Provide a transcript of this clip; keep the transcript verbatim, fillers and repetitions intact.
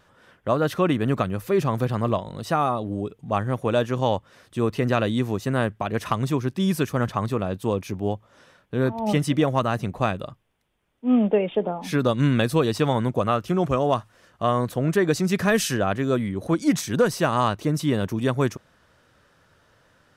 然后在车里边就感觉非常非常的冷，下午晚上回来之后就添加了衣服，现在把这个长袖是第一次穿上长袖来做直播，呃，天气变化的还挺快的。嗯，对，是的，是的，嗯，没错，也希望我们广大的听众朋友啊，嗯，从这个星期开始啊，这个雨会一直的下啊，天气也呢逐渐会